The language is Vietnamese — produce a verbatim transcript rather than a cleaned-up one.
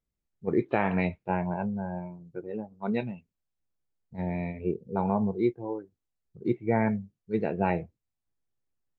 Một ít tràng này, tràng là ăn là tôi thấy là ngon nhất này. À, lòng non một ít thôi, một ít gan với dạ dày.